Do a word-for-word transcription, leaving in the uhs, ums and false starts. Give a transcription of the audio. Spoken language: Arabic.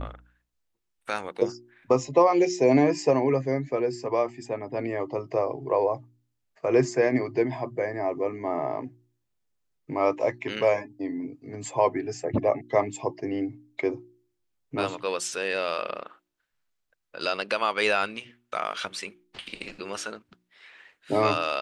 آه، فاهمك اه. بس بس طبعا لسه انا لسه انا اولى فاهم، فلسه بقى في سنة تانية وتالتة ورابعة، فلسه يعني قدامي حبة يعني على بال ما ما اتأكد مم، بقى يعني من, من صحابي، لسه اكيد هعمل صحاب تانيين كده. بس فاهمك اه. بس هي، لا انا الجامعة بعيدة عني بتاع خمسين كيلو مثلا، ف اه